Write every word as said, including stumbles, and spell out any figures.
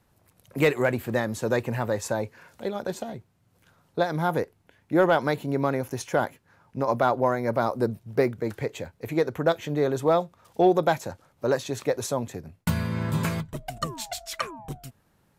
Get it ready for them so they can have their say. They like their say. Let them have it. You're about making your money off this track, not about worrying about the big, big picture. If you get the production deal as well, all the better. But let's just get the song to them.